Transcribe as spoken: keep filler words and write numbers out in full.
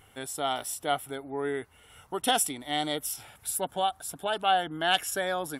This uh, stuff that we're we're testing, and it's supplied by Max Sales.